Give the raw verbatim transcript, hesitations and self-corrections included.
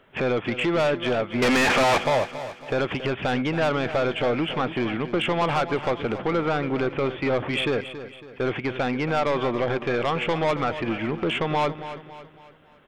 ترافیکی و جوی محورها. ترافیک سنگین در محور چالوس مسیر جنوب به شمال حد فاصله پل زنگوله تا سیاه‌پیشه. ترافیک سنگین در آزادراه تهران شمال مسیر جنوب به شمال